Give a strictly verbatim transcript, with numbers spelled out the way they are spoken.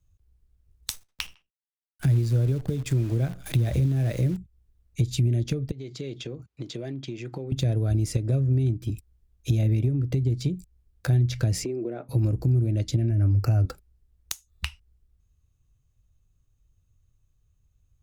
Ah'eizooba ry'okwecungura rya N R M, ekibiina ky'obutegyeki ekyo nikiba nikaijuka obu kyarwaniise gavumenti eyaabaire eri omu butegyeki kandi kikasingura omu rukumi rwenda kyenda na mukaaga.